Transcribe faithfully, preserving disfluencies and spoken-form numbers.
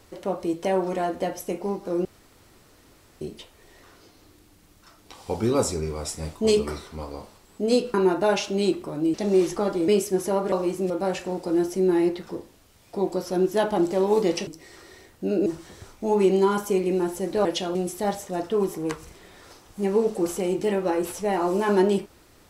Papi Teura, da biste kupili Obilazili vas neko od ovih malo? Niko, ama baš niko, ni trnaest godina. Mi smo se obrali iznima baš koliko nas ima, eto, koliko sam zapamtila udeću. U ovim naseljima se dođalo ministarstva Tuzli, vuku se i drva i sve, ali nama niko.